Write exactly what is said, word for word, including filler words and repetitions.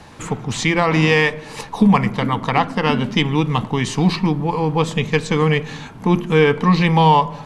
Fokusirali je humanitarnog karaktera da tim ljudima koji su ušli u Bosnu i Hercegovinu pružimo